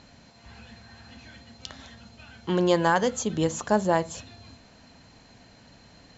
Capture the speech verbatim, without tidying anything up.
мне надо тебе сказать